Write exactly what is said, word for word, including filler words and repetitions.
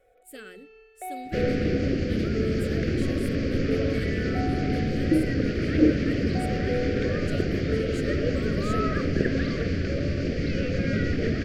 चाल, संवेदना